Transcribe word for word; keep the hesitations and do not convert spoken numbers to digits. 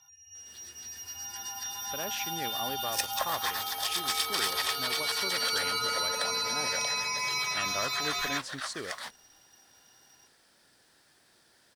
But as she knew Ali Baba's poverty, she was curious to know what sort of grain his wife wanted to knight him, and artfully putting some suet